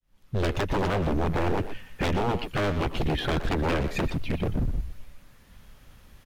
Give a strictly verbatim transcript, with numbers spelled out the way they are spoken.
La cathédrale de Modène est donc œuvre qui lui soit attribuée avec certitude.